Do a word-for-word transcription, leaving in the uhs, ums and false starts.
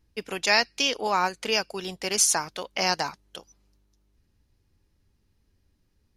i progetti o altri a cui l'interessato è adatto.